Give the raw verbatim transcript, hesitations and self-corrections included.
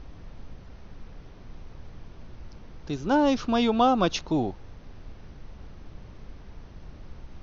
Ты знаешь мою мамочку?